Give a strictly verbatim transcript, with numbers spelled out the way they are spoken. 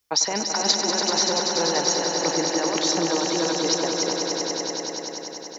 Recent ha descobert la seva presència, però fins llavors se'n debatia l'existència.